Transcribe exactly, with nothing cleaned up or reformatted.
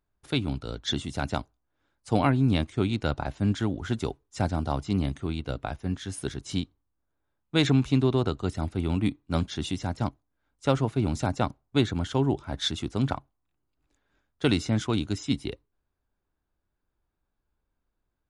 费用的持续下降，从二一年 Q 一 的 百分之五十九 下降到今年 Q 一 的 百分之四十七。为什么拼多多的各项费用率能持续下降？销售费用下降，为什么收入还持续增长？这里先说一个细节。